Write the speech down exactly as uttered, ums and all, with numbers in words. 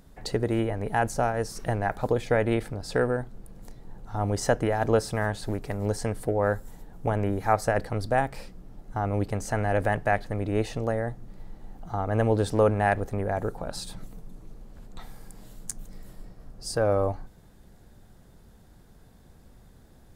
activity and the ad size and that publisher I D from the server. Um, we set the ad listener so we can listen for when the house ad comes back, um, and we can send that event back to the mediation layer. Um, and then we'll just load an ad with a new ad request. So